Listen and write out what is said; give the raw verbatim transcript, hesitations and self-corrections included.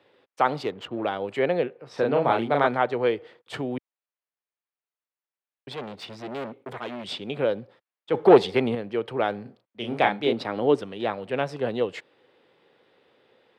彰显出来。我觉得那个神农法力慢慢它就会出现，你其实你无法预期，你可能就过几天，你可能就突然灵感变强了或怎么样。我觉得那是一个很有趣